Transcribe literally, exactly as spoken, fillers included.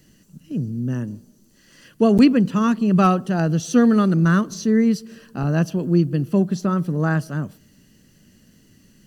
Amen. Well, we've been talking about uh, the Sermon on the Mount series. Uh, that's what we've been focused on for the last, I don't know,